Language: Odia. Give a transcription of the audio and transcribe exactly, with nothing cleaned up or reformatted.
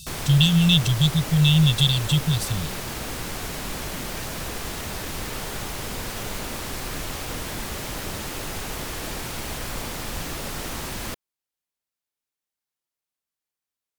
ଚୂଡ଼ାମଣି ଯୁବକକୁ ନେଇ ନିଜ ରାଜ୍ୟକୁ ଆସିଲେ।